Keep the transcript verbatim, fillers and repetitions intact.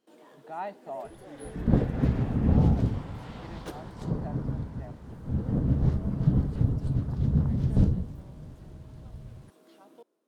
The guy thought he was uh,